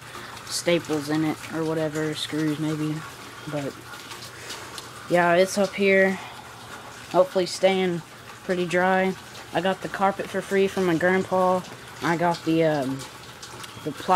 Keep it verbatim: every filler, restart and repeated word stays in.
staples in it or whatever, screws maybe. But yeah, it's up here, hopefully staying pretty dry. I got the carpet for free from my grandpa. I got the um, the ply